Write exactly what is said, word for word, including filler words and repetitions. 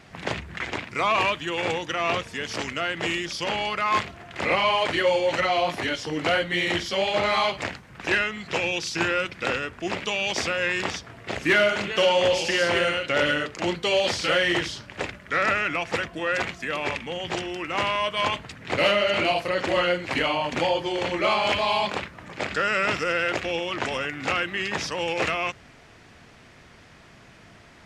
Radio Gracia es una emisora. Radio Gracia es una emisora. ciento siete punto seis. ciento siete punto seis. De la frecuencia modulada. De la frecuencia modulada. Que de polvo en la emisora.